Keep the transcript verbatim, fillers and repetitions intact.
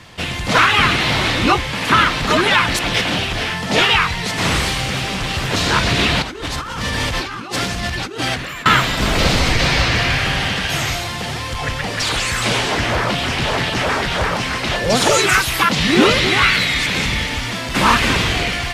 よっこれだやりゃ遅いな